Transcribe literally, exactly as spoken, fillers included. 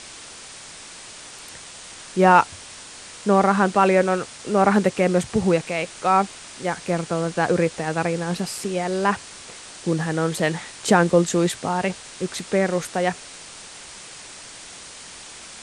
Ja Noorahan paljon on, Noorahan tekee myös puhujakeikkaa ja kertoo tätä yrittäjätarinaansa siellä, kun hän on sen Jungle Juice Barin yksi perustaja.